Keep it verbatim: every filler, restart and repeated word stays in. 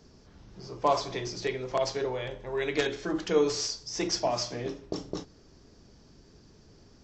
This is a phosphatase. It's taking the phosphate away. And we're going to get fructose six phosphate.